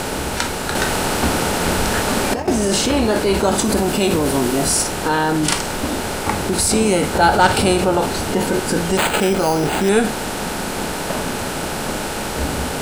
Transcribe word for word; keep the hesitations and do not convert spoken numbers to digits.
It's a shame that they've got two different cables on this. Um, you see it, that, that cable looks different to this cable on here.